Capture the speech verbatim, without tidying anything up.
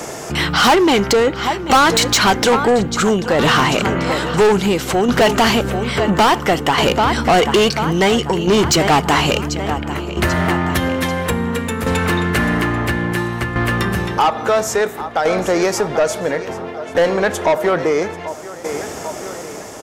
हर mentor पांच छात्रों को ग्रूम कर रहा है। वो उन्हें फोन करता है, बात करता है और एक नई उम्मीद जगाता है। आपका सिर्फ टाइम चाहिए, सिर्फ दस minute, ten minutes of your day